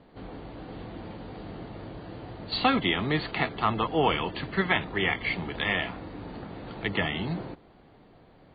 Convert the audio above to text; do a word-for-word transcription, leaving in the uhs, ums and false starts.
Sodium is kept under oil to prevent reaction with air. Again,